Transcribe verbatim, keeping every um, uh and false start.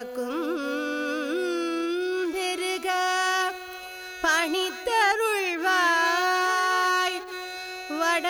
பெருக பணித்தருள்வாய் வட